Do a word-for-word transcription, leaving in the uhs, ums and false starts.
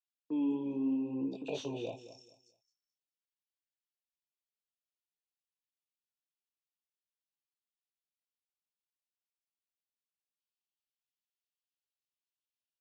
mm, resumida.